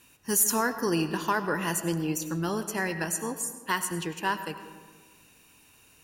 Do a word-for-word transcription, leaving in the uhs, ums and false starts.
Historically, the harbour has been used for military vessels, passenger traffic,